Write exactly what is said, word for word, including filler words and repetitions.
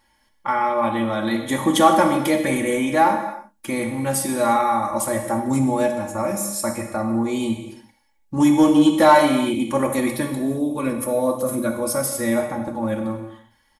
Ah, vale, vale. Yo he escuchado también que Pereira, que es una ciudad, o sea, está muy moderna, ¿sabes? O sea, que está muy, muy bonita y, y por lo que he visto en Google, en fotos y la cosa, se ve bastante moderno.